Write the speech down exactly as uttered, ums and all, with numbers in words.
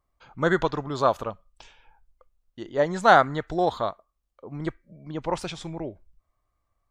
Мэппи подрублю завтра. Я, я не знаю, мне плохо. Мне, мне просто сейчас умру.